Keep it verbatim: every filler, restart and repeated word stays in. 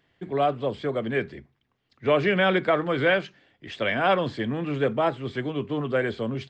vinculados ao seu gabinete. Jorginho Melo e Carlos Moisés estranharam-se num dos debates do segundo turno da eleição no Estado.